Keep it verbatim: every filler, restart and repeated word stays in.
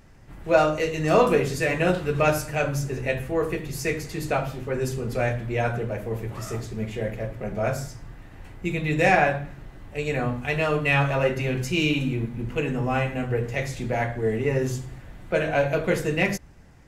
Well, in the old way, you should say, I know that the bus comes at four fifty-six, two stops before this one, so I have to be out there by four fifty-six to make sure I catch my bus. You can do that. You know, I know now L A D O T, you, you put in the line number, it texts you back where it is. But uh, of course, the next